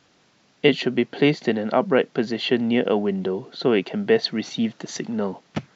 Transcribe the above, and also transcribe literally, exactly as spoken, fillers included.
IT should be placed in an upright position near A window so IT can best receive the signal